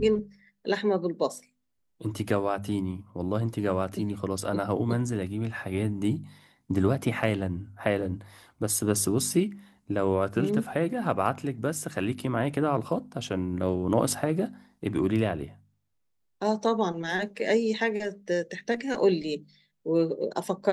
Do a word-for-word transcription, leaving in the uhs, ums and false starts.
لحمة بالبصل. انتي جوعتيني والله، انتي جوعتيني خلاص. انا هقوم انزل اجيب الحاجات دي دلوقتي حالا حالا. بس بس بصي، لو عطلت في مم. حاجة هبعتلك، بس خليكي معايا كده على الخط عشان لو ناقص حاجة ابقي قوليلي عليها. اه طبعا معاك، اي حاجة ت- تحتاجها قول لي وافكر